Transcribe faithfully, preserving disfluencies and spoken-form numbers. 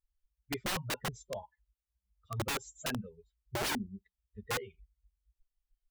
Before Birkenstock, Converse sandals ruled the day.